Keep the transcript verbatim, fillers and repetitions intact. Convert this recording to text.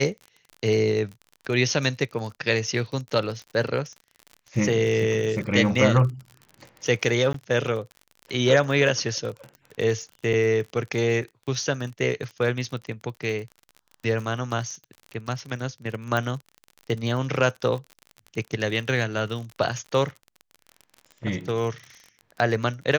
eh, curiosamente como creció junto a los perros, sí, se, se, creía tenía, un perro. se creía un perro y era muy gracioso, este, porque justamente fue al mismo tiempo que mi hermano más, que más o menos mi hermano tenía un rato de que le habían regalado un pastor, sí. pastor alemán, era